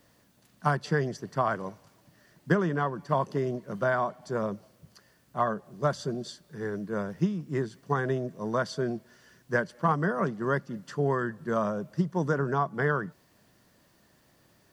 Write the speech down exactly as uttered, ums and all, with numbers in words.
I changed the title. Billy and I were talking about uh, our lessons, and uh, he is planning a lesson that's primarily directed toward uh, people that are not married.